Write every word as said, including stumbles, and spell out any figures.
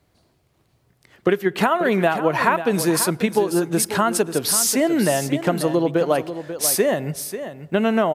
But if you're countering that, what happens is some people, this concept of sin then becomes a little bit like sin. No, no, no.